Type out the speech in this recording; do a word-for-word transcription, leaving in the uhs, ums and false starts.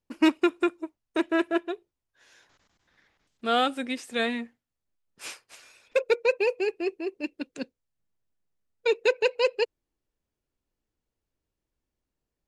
Nossa, que estranho.